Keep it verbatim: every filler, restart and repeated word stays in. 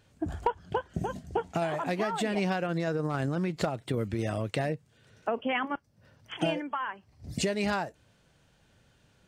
All right, I got Jenny Hutt on the other line. Let me talk to her, B L, okay? Okay, I'm standing uh, by. Jenny Hutt.